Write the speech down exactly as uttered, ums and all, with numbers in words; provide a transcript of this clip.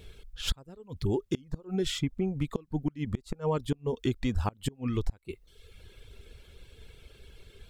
সাধারণত এই ধরনের শিপিং বিকল্পগুলি বেছে নেওয়ার জন্য একটি ধার্য মূল্য থাকে।